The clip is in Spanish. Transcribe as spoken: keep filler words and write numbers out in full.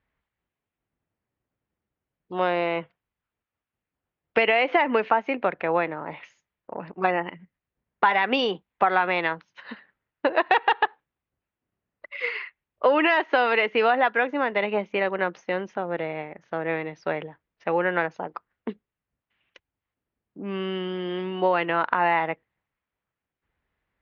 Muy... Pero esa es muy fácil porque, bueno, es... Bueno, para mí, por lo menos. Una sobre, si vos la próxima tenés que decir alguna opción sobre, sobre Venezuela. Seguro no la saco. Mm, bueno, a ver.